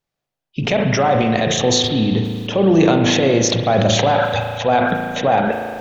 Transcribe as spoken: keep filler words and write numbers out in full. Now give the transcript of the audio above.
He kept driving at full speed, totally unfazed by the flap, flap, flap